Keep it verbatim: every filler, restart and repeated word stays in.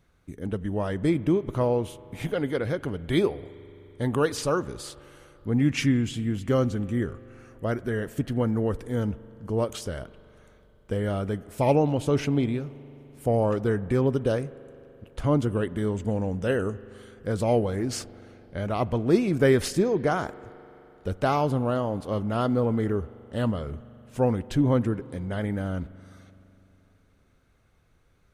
N W Y A B, do it because you're going to get a heck of a deal and great service when you choose to use Guns and Gear right there at fifty-one North in Gluckstadt. They uh, they follow them on social media for their deal of the day. Tons of great deals going on there, as always. And I believe they have still got the thousand rounds of nine millimeter ammo for only two hundred ninety-nine dollars.